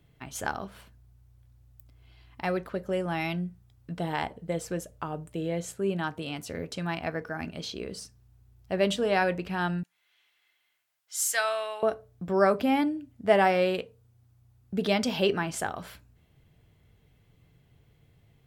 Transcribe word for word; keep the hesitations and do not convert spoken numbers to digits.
myself. I would quickly learn that this was obviously not the answer to my ever-growing issues. Eventually, I would become so broken that I began to hate myself.